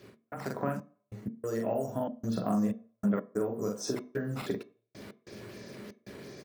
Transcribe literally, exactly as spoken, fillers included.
Consequently, nearly all homes on the island are built with cisterns to